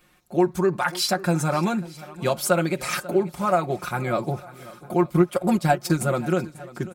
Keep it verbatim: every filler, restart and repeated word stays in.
골프를 막 시작한 사람은 옆 사람에게 다 골프하라고 강요하고 골프를 조금 잘 치는 사람들은 그